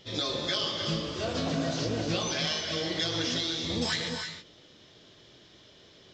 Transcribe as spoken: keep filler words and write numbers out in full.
No gum. Gum. Gum machine.